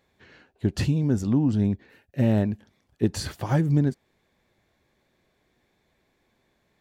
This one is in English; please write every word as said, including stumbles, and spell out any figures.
Your team is losing, and it's five minutes